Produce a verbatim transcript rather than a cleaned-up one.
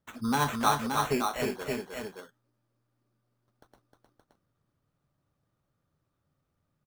Mascot Mascot Editor.